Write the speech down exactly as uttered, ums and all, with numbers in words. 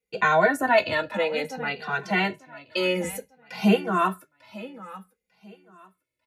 the hours that I am putting into my content is paying off, paying off, paying off.